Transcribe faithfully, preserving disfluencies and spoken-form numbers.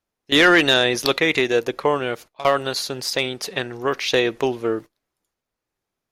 The arena is located at the corner of Arnason Saint and Rochdale Boulevard.